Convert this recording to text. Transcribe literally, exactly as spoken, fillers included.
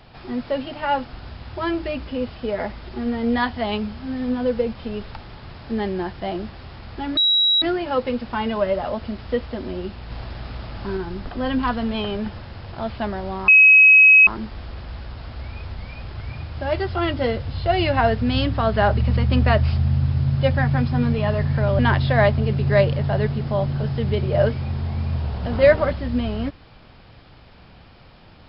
And so he'd have one big piece here, and then nothing, and then another big piece, and then nothing. And I'm really hoping to find a way that will consistently um, let him have a mane all summer long. So I just wanted to show you how his mane falls out, because I think that's different from some of the other curls. I'm not sure. I think it'd be great if other people posted videos of their horse's mane.